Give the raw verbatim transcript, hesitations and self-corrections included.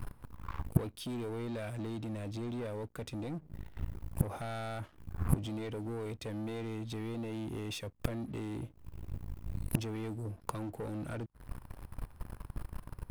wakkire woyla leydi Najeriya wakkati nden o ha ujunere go'o e temmere jewenayi e shappanɗe jewego kanko on arti